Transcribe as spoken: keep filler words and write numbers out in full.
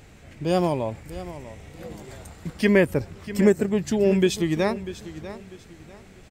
Bemalol. ikki metr. ikki metrga uch o'n besh ligidan